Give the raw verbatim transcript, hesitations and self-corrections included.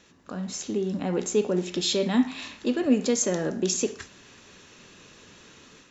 counselling I would say qualification ah even with just a basic